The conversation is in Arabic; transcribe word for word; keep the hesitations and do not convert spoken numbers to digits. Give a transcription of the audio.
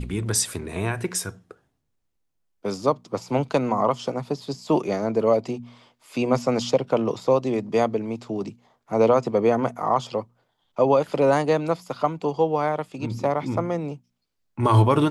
كبير، بس في النهاية هتكسب. بالظبط، بس ممكن ما اعرفش انافس في السوق. يعني انا دلوقتي في مثلا الشركة اللي قصادي بتبيع بالمية هودي، انا دلوقتي ببيع مية- عشرة. هو افرض انا جايب نفس خامته وهو هيعرف يجيب سعر احسن م- مني. ما هو برضو